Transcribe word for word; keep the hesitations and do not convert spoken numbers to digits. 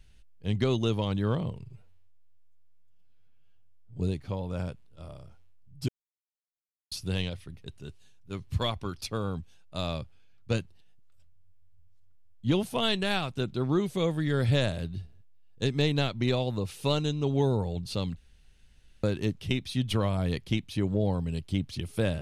and go live on your own. What do they call that uh, thing? I forget the, the proper term. Uh, but you'll find out that the roof over your head, it may not be all the fun in the world, some, but it keeps you dry, it keeps you warm, and it keeps you fed.